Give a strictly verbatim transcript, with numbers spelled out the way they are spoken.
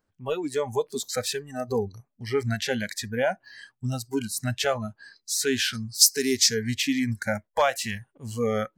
Мы уйдем в отпуск совсем ненадолго. Уже в начале октября у нас будет сначала сейшн, встреча, вечеринка, пати в